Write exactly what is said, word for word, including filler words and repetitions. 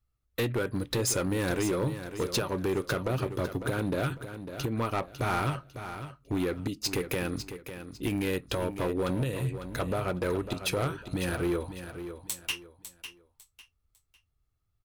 Edward Mutesa me aryo ochako bedo kabaka pa Buganda ki mwaka apar wi abic keken inge to pa wone kabaka Daudi Chwa me aryo.